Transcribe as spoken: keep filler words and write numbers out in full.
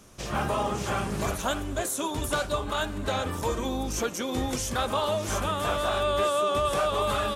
نباشم، وطن بسوزد و من در خروش و جوش نباشم.